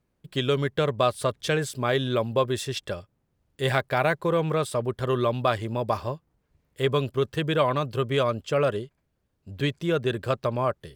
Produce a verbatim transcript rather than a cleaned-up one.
Kilometre ବା ସତଚାଳିଶ mile ଲମ୍ବବିଶିଷ୍ଟ, ଏହା କାରାକୋରମ୍‌ର ସବୁଠାରୁ ଲମ୍ବା ହିମବାହ ଏବଂ ପୃଥିବୀର ଅଣଧୃବୀୟ ଅଞ୍ଚଳରେ ଦ୍ୱିତୀୟ ଦୀର୍ଘତମ ଅଟେ ।